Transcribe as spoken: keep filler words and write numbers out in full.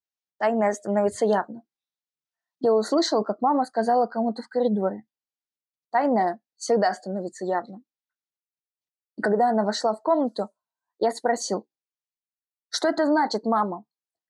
Тайное становится явным. Я услышал, как мама сказала кому-то в коридоре. Тайное всегда становится явным. И когда она вошла в комнату, я спросил: «Что это значит, мама?